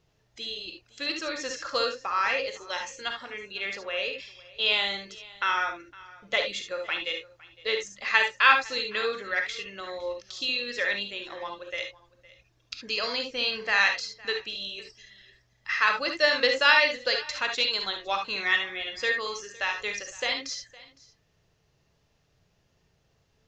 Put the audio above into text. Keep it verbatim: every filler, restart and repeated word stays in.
the food sources close by is less than one hundred meters away, and um, that you should go find it. It has absolutely no directional cues or anything along with it. The only thing that the bees have with them, besides like touching and like walking around in random circles, is that there's a scent